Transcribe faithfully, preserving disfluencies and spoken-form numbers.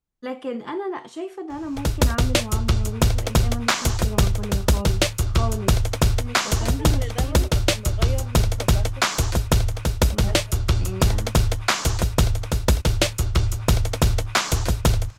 لكن أنا لأ، شايفة إن أنا ممكن أعمل معاملة ظريفة، إن أنا مش محتاجة عقلية خالص، خالص، مش حاسة وعندي إن ده مشكلة م مغيّر من طبيعتِك لأ، يعني أنا